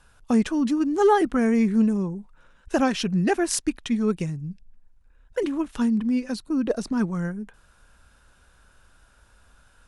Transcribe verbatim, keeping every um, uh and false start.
I told you in the library, you know, that I should never speak to you again, and you will find me as good as my word."